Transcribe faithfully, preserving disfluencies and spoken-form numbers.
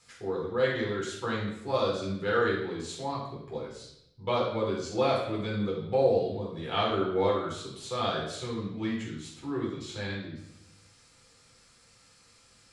or the regular spring floods invariably swamp the place. But what is left within the bowl when the outer water subsides soon leaches through the sandy